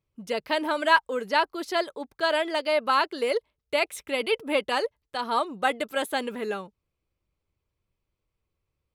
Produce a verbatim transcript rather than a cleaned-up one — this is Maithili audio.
जखन हमरा ऊर्जा कुशल उपकरण लगयबाक लेल टैक्स क्रेडिट भेटल तऽ हम बड्ड प्रसन्न भेलहुँ।